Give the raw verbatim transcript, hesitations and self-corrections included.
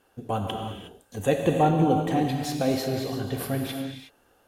The bundle. The vector bundle of tangent spaces on a differential